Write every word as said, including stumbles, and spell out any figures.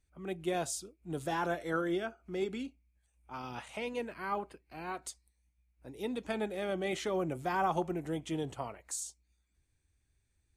I'm going to guess Nevada area, maybe. Uh, hanging out at an independent M M A show in Nevada, hoping to drink gin and tonics.